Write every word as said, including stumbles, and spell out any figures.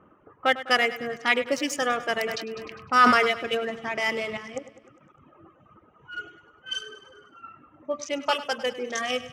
Cut करायचं, साडी कशी सरळ करायची. पहा माझ्याकडे एवढ्या साड्या आलेल्या आहेत. खूप सिंपल पद्धतीने आहेत.